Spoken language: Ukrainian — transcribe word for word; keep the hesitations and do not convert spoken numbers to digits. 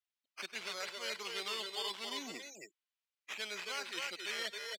що ти живеш з твоєю дружиною в порозумінні. Ще не значить, що ти